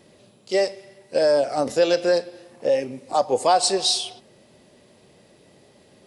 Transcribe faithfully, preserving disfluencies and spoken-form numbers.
και, ε, αν θέλετε, ε, αποφάσεις